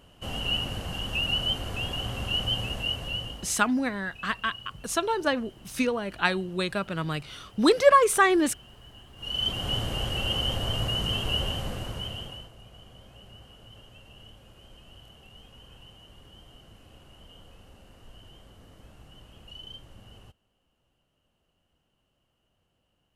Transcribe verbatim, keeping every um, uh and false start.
Somewhere, I, I sometimes I feel like I wake up and I'm like, when did I sign this?